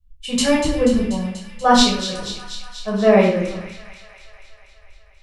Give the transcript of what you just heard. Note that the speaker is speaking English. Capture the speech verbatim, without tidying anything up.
She turned toward the boy, blushing a little, a very little.